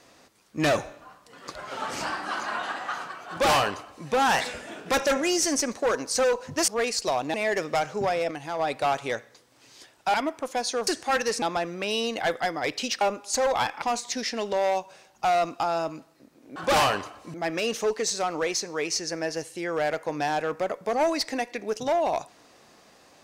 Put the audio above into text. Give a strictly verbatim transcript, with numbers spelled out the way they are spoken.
No. But, Darn. But, but the reason's important. So this race law, narrative about who I am and how I got here. I'm a professor. This is part of this now. My main, I, I, I teach, um, so I, constitutional law, um, um, but Darn. My main focus is on race and racism as a theoretical matter, but, but always connected with law.